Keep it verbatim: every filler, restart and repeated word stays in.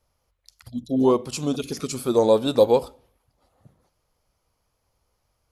Du coup, euh, peux-tu me dire qu'est-ce que tu fais dans la vie d'abord?